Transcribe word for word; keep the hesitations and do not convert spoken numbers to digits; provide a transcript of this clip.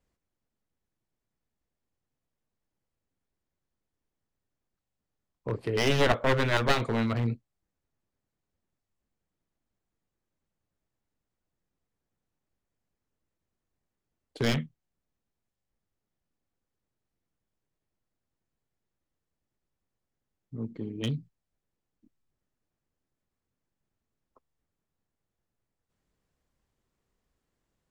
Ok, era para ordenar el banco, me imagino. Sí. Ok.